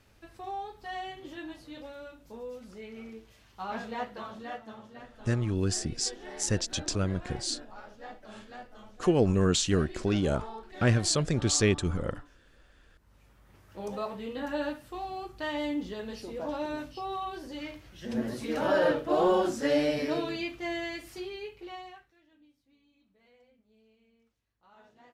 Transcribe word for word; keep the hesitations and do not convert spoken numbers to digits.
Then Ulysses said to Telemachus, "Call nurse Euryclea, I have something to say to her." Au bord d'une fontaine, je me suis reposé, je me suis reposé. L'eau était si claire que je m'y suis baigné.